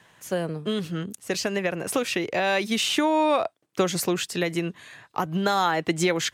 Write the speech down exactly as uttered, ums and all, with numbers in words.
цену. Угу, совершенно верно. Слушай, еще тоже слушатель один, одна эта девушка